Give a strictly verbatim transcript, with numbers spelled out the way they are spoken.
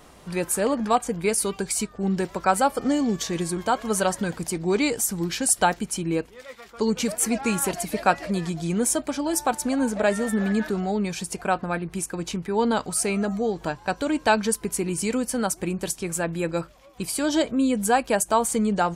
две целых двадцать две сотых секунды, показав наилучший результат в возрастной категории свыше ста пяти лет. Получив цветы и сертификат книги Гиннесса, пожилой спортсмен изобразил знаменитую молнию шестикратного олимпийского чемпиона Усейна Болта, который также специализируется на спринтерских забегах. И все же Миядзаки остался недоволен